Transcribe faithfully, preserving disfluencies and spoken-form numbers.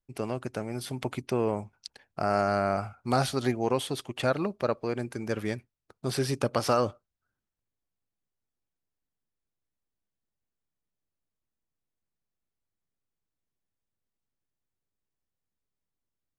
¿no? Que también es un poquito ah, más riguroso escucharlo para poder entender bien. No sé si te ha pasado.